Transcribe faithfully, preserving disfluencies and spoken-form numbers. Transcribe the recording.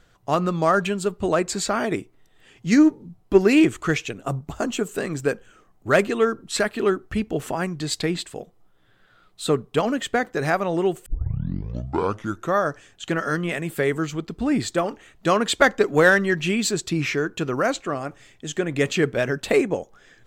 on the margins of polite society. You believe, Christian, a bunch of things that regular secular people find distasteful. So don't expect that having a little back your car is going to earn you any favors with the police. Don't don't expect that wearing your Jesus t-shirt to the restaurant is going to get you a better table.